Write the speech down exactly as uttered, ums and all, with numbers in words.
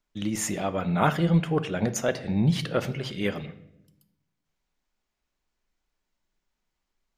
ließ sie aber nach ihrem Tod lange Zeit nicht öffentlich ehren.